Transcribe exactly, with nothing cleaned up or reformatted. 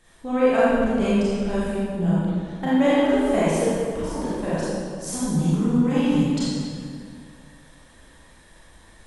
Laurie opened the dainty perfumed note and read it with a face that, puzzled at first, suddenly grew radiant.